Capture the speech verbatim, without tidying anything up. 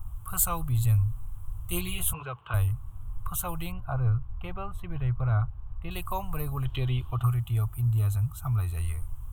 फोसाव बिजों, टेली सुंजाबथाय, फोसावदिं आरो cable सिबिथायफोरा telecom regulatory authority of इन्डियाजों सामलायजायो।